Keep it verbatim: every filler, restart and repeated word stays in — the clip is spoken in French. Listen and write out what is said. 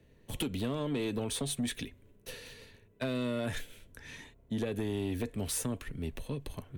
porte bien, mais dans le sens musclé. Euh, il a des vêtements simples mais propres,